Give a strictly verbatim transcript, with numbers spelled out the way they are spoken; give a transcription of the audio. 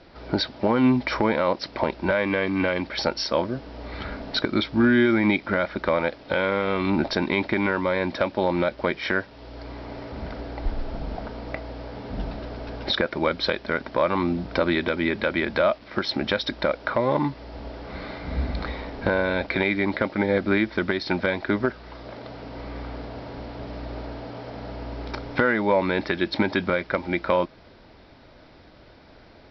this one troy ounce zero point nine nine nine percent silver. It's got this really neat graphic on it. Um, it's an Incan or Mayan temple, I'm not quite sure. It's got the website there at the bottom, w w w dot first majestic dot com. Uh, Canadian company, I believe. They're based in Vancouver. Very well minted. It's minted by a company called